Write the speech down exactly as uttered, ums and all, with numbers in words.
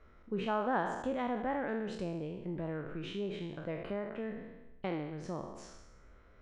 We shall thus get at a better understanding and better appreciation of their character and results.